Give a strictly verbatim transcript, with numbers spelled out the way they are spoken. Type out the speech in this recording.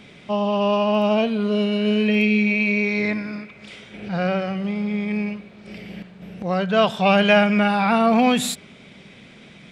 الضالين آمين. ودخل معه